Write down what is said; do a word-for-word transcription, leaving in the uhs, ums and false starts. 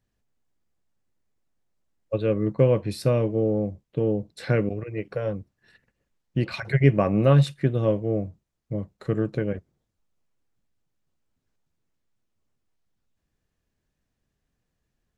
맞아. 물가가 비싸고 또 잘 모르니까 이 가격이 맞나 싶기도 하고 막 그럴 때가 있-